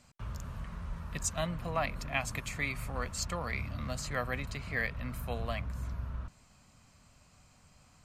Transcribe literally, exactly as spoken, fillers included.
It's unpolite to ask a tree for its story unless you are ready to hear it in full length.